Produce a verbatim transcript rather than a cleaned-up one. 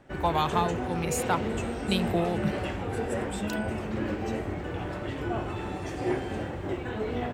kovaa haukkumista. Niin kuin